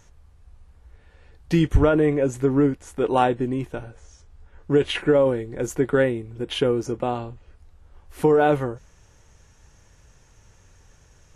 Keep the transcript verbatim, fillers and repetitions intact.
Deep running as the roots that lie beneath us, rich growing as the grain that shows above, forever.